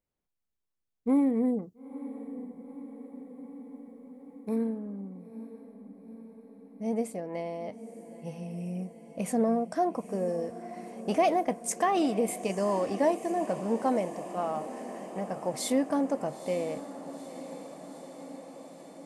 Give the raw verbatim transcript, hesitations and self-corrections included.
うんうん。うん。それですよね。へえ。え、その韓国、意外、なんか近いですけど、意外となんか文化面とか、なんかこう習慣とかって、